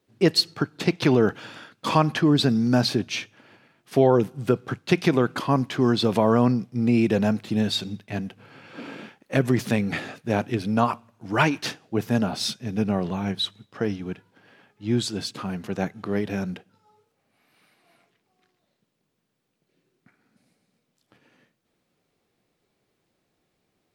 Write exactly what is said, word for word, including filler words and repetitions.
its particular contours and message for the particular contours of our own need and emptiness and, and everything that is not right within us and in our lives. We pray you would use this time for that great end.